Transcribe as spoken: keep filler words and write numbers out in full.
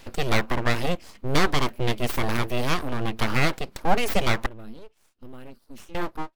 की लापरवाही न बरतने की सलाह दी है। उन्होंने कहा कि थोड़ी सी लापरवाही हमारी खुशियों को